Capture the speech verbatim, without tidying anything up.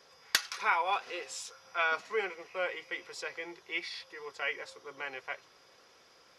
Power, it's uh, three hundred thirty feet per second ish, give or take. That's what the manufact